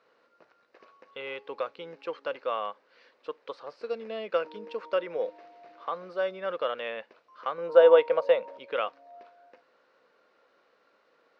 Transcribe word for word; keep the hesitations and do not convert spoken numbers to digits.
えーと、ガキンチョふたりか。ちょっとさすがにね、ガキンチョふたりも犯罪になるからね。犯罪はいけません。いくら